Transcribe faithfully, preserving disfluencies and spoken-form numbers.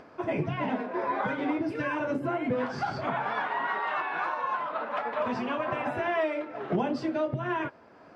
Right. But you need to stay out of the sun, bitch. Because you know what they say, once you go black,